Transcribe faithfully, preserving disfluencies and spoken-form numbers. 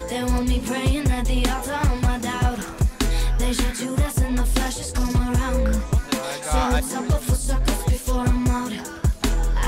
They want me praying at the altar on my doubt. They should Judas in the flesh, just come around. So what's up for suckers before I'm out?